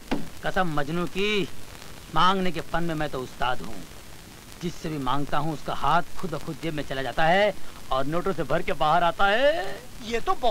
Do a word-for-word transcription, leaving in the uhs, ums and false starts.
कसम मजनू की, मांगने के फन में मैं तो उस्ताद हूँ। जिससे भी मांगता हूँ उसका हाथ खुद ब खुद जेब में चला जाता है और नोटों से भर के बाहर आता है। ये तो